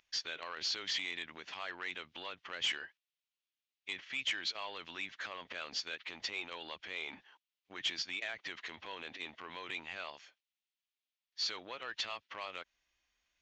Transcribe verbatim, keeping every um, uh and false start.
that are associated with high rate of blood pressure. It features olive leaf compounds that contain olapane, which is the active component in promoting health. So what are top products?